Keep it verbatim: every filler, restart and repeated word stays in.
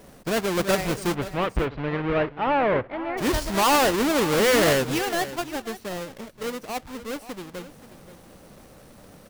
They're not gonna look up to the super smart person. They're gonna be like, oh, you're smart, you're really weird. You and I talked about this though. It, it was all publicity. Like,